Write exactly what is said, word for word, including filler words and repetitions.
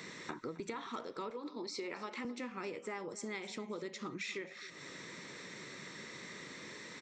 两个比较好的高中同学，然后他们正好也在我现在生活的城市。